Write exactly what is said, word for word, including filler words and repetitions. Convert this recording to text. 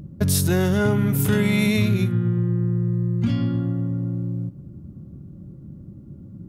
Sets them free.